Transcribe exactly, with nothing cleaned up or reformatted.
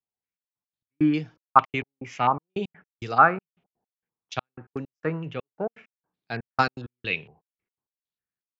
Hakiru Sami, Pillai, Chan Khun Sing Joseph, and Tan Lu Ling.